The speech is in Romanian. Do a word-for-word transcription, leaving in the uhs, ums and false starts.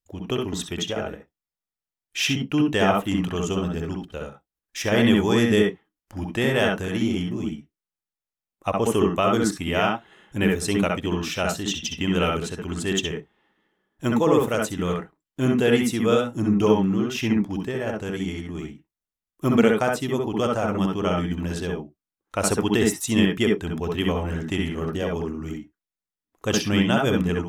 cu totul speciale. Și tu te afli într-o zonă de luptă și ai nevoie de puterea tăriei lui. Apostolul Pavel scria în Efeseni, capitolul șase, și citim de la versetul zece: încolo, fraților, întăriți-vă în Domnul și în puterea tăriei lui. Îmbrăcați-vă cu toată armătura lui Dumnezeu, ca să puteți ține piept împotriva uneltirilor diavolului. Căci noi n-avem de luptat